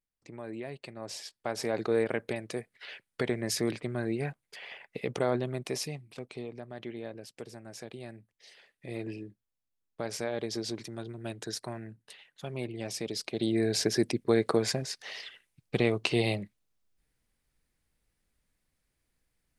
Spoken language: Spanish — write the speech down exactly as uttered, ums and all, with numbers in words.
último día y que nos pase algo de repente, pero en ese último día eh, probablemente sí, lo que la mayoría de las personas harían, el pasar esos últimos momentos con familia, seres queridos, ese tipo de cosas. Creo que